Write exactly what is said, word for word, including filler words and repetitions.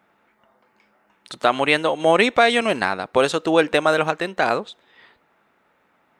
Tú estás muriendo. Morir para ellos no es nada. Por eso tuvo el tema de los atentados.